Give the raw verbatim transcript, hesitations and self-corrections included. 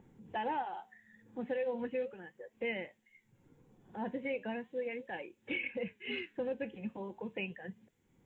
たら、もうそれが面白くなっちゃって、あ、私ガラスやりたいってその時に方向転換した。